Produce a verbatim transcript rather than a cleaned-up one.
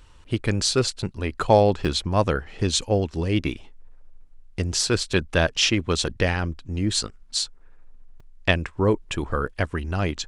He consistently called his mother his old lady, insisted that she was a damned nuisance, and wrote to her every night